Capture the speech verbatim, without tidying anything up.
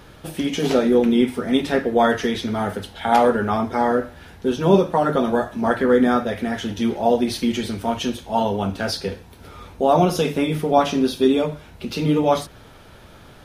Features that you'll need for any type of wire tracing, no matter if it's powered or non-powered. There's no other product on the market right now that can actually do all these features and functions all in one test kit. Well, I want to say thank you for watching this video. Continue to watch.